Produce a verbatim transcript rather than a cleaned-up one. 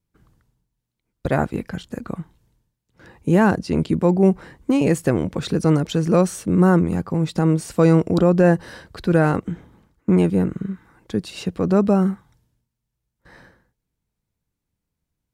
Prawie każdego. Ja, dzięki Bogu, nie jestem upośledzona przez los. Mam jakąś tam swoją urodę, która... Nie wiem, czy ci się podoba?